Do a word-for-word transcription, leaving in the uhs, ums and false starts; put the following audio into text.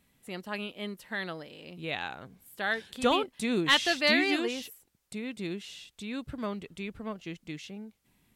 See, I'm talking internally. Yeah. Start keeping... Don't douche. At the very do least... Do douche. Do you promote Do you promote douching?